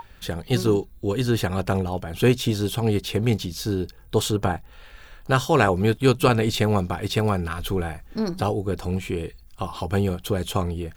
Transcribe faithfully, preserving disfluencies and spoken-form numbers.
想一直、嗯、我一直想要当老板，所以其实创业前面几次都失败。那后来我们又又赚了一千万，把一千万拿出来，嗯，找五个同学啊好朋友出来创业。